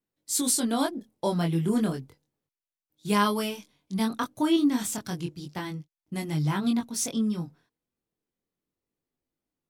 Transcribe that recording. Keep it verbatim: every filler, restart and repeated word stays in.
Susunod o malulunod? Yahweh, nang ako'y nasa kagipitan, nanalangin ako sa inyo.